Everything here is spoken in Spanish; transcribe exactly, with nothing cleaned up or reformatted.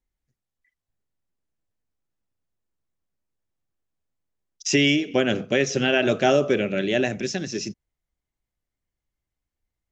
Sí, bueno, puede sonar alocado, pero en realidad las empresas necesitan